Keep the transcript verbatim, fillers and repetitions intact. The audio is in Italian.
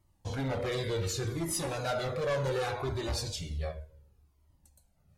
Nel suo primo periodo di servizio la nave operò nelle acque della Sicilia.